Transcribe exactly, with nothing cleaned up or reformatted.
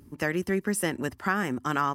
thirty-three percent with Prime on all